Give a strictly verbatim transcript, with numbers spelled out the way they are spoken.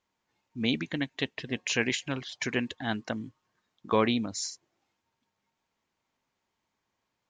May be connected to the traditional student anthem Gaudeamus.